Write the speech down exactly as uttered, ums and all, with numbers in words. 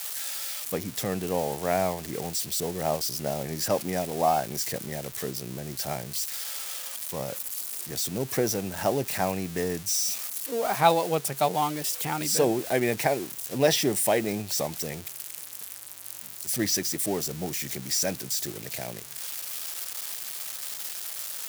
But he turned it all around. He owns some sober houses now, and he's helped me out a lot, and he's kept me out of prison many times. But, yeah, so no prison, hella county bids. How, what's like a longest county bid? So, I mean, unless you're fighting something, three sixty-four is the most you can be sentenced to in the county.